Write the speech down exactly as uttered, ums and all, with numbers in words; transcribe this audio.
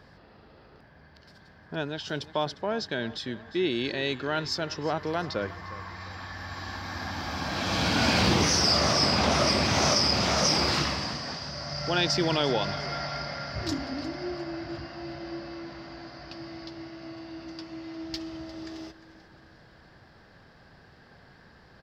And the next train to pass by is going to be a Grand Central Adelante. one eighty, one oh one.